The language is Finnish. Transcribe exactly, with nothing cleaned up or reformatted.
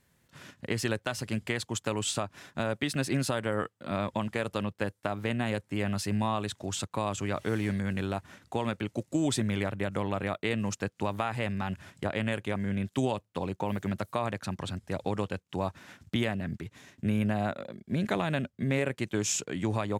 esille tässäkin keskustelussa. Business Insider on kertonut, että Venäjä tienasi maaliskuussa kaasu- ja öljymyynnillä kolme pilkku kuusi miljardia dollaria ennustettua vähemmän ja energiamyynnin tuotto oli kolmekymmentäkahdeksan prosenttia odotettua pienempi. Niin minkälainen merkitys, Juha